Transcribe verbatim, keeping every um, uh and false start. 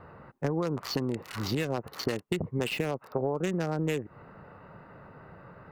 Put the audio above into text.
Awal-nsen itezzi ɣef tsertit mačči ɣef tɣuri neɣ anadi.